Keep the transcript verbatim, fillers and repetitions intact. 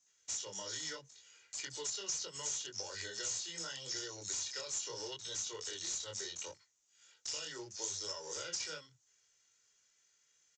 Somalio, ki po srcem nosi Božjega sina in gre obiskat sorodnico Elizabeto. Da ju pozdrav rečem.